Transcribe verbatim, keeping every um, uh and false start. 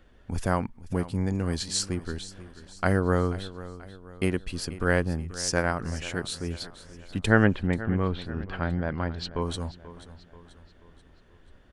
Without waking the noisy sleepers, I arose, ate a piece of bread, and set out in my shirt sleeves, determined to make the most of the time at my disposal.